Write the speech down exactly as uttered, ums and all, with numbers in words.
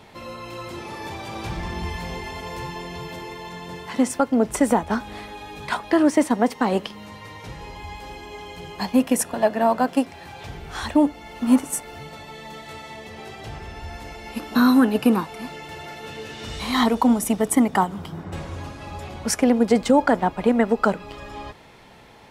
पर इस वक्त मुझसे ज्यादा डॉक्टर उसे समझ पाएगी। भले किसको लग रहा होगा कि हारू मेरे एक माँ होने के नाते मैं हारू को मुसीबत से निकालूंगी। उसके लिए मुझे जो करना पड़े मैं वो करूंगी।